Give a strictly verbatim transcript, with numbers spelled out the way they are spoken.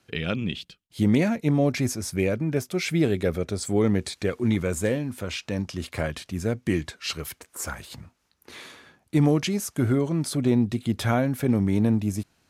Eher nicht. Je mehr Emojis es werden, desto schwieriger wird es wohl mit der universellen Verständlichkeit dieser Bildschriftzeichen. Emojis gehören zu den digitalen Phänomenen, die sich